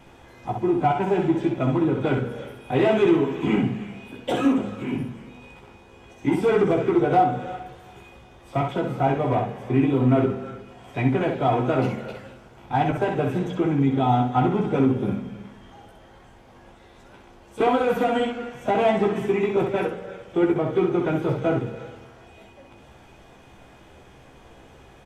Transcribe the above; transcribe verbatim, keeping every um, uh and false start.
అప్పుడు కాకసాయి దీక్షిత్ తమ్ముడు చెప్తాడు, అయ్యా మీరు ఈశ్వరుడు భక్తుడు కదా, సాక్షాత్ సాయిబాబా శ్రీనిలో ఉన్నాడు, శంకర యొక్క అవతారం, ఆయన ఒకసారి దర్శించుకొని మీకు అనుభూతి కలుగుతుంది. సోమదేవ స్వామి సరే అని చెప్పి షిరిడీకి వస్తాడు, తోటి భక్తులతో కలిసి వస్తాడు.